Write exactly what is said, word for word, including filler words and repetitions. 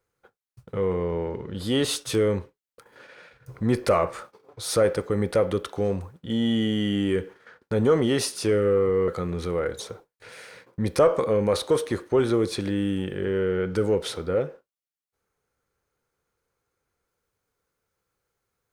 Есть Meetup, сайт такой meetup точка ком, и на нем есть, как он называется, Meetup московских пользователей DevOps, да?